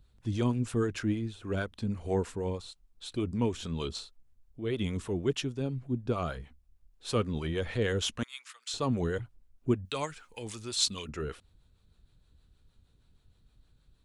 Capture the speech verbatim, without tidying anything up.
The young fir trees, wrapped in hoarfrost, stood motionless, waiting for which of them would die. Suddenly a hare springing from somewhere would dart over the snowdrift.